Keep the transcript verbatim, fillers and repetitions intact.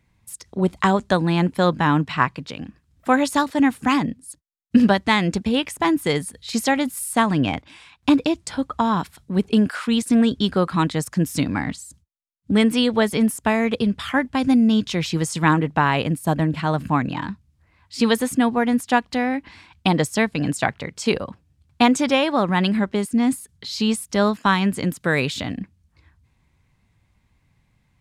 without the landfill-bound packaging for herself and her friends. But then, to pay expenses, she started selling it, and it took off with increasingly eco-conscious consumers. Lindsay was inspired in part by the nature she was surrounded by in Southern California. She was a snowboard instructor and a surfing instructor, too. And today, while running her business, she still finds inspiration.